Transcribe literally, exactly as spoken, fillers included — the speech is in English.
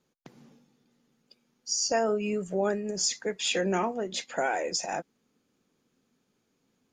So you've won the Scripture Knowledge Prize, have you?